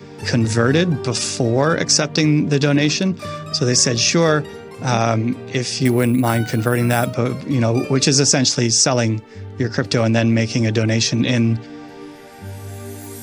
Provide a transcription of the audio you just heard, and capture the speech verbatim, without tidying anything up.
converted before accepting the donation. So they said, sure, um, if you wouldn't mind converting that, but, you know, which is essentially selling your crypto and then making a donation in